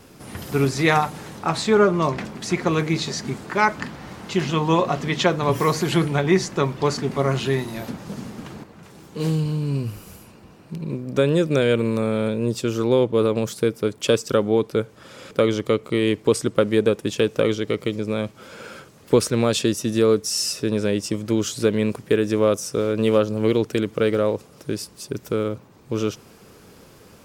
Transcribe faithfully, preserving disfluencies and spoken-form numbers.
Друзья, а все равно психологически как тяжело отвечать на вопросы журналистам после поражения? Да нет, наверное, не тяжело, потому что это часть работы. Так же, как и после победы отвечать, так же, как, я не знаю, после матча идти делать, я не знаю, идти в душ, заминку, переодеваться. Неважно, выиграл ты или проиграл. То есть это уже